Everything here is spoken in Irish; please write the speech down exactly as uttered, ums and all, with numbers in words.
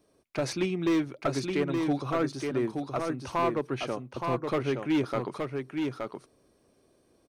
Tras líam libh agus déanam cúgthard is libh as an tága briseo atá curtha gríocha go curtha gríocha go